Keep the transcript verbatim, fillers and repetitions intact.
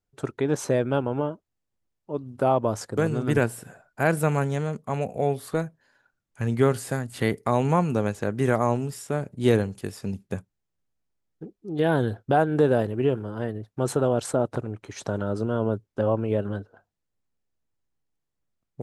Turkayı da sevmem ama o daha baskın, Ben anladın mı? biraz her zaman yemem ama olsa hani görsen şey almam da mesela biri almışsa yerim kesinlikle. Yani bende de aynı, biliyor musun? Aynı. Masada varsa atarım iki üç tane ağzıma ama devamı gelmez.